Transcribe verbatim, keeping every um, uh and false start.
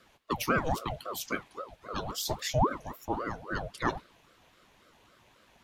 The trail has been constructed at the intersection of the Fairway and County.